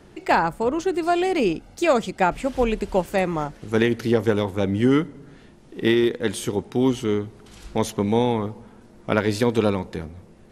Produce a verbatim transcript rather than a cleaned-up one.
Αφορούσε τη Βαλερή και όχι κάποιο πολιτικό θέμα. Valérie Trierweiler va mieux et elle se repose en ce moment à la résidence de la Lanterne.